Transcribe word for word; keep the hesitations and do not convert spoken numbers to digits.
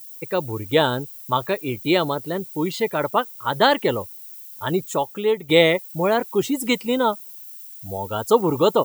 एका भुरग्यान म्हाका ए.टी.एमांतल्यान पयशे काडपाक आदार केलो आनी चॉकलेट घे म्हळ्यार कशींच घेतली ना. मोगाचो भुरगो तो.